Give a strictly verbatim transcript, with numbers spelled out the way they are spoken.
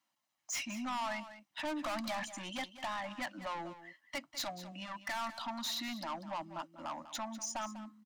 此外，香港也是一帶一路的重要交通樞紐和物流中心。